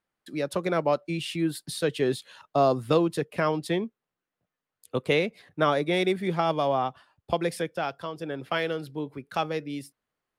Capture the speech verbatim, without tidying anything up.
We are talking about issues such as uh, voter counting. Okay. Now, again, if you have our public sector accounting and finance book, we cover these